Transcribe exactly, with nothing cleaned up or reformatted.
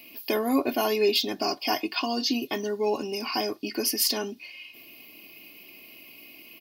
thorough evaluation of bobcat ecology and their role in the Ohio ecosystem,